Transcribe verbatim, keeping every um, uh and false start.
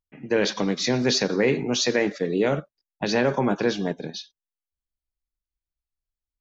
de les connexions de servei no serà inferior a zero coma tres metres.